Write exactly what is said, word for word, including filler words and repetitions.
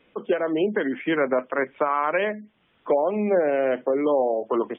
chiaramente riuscire ad attrezzare con eh, quello, quello che